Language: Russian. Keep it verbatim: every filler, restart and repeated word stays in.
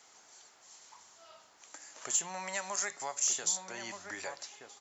почему у меня мужик вообще почему стоит блядь